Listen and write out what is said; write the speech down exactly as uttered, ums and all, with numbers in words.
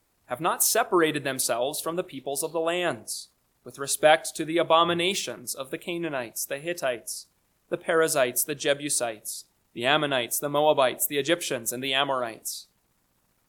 have not separated themselves from the peoples of the lands with respect to the abominations of the Canaanites, the Hittites, the Perizzites, the Jebusites, the Ammonites, the Moabites, the Egyptians, and the Amorites.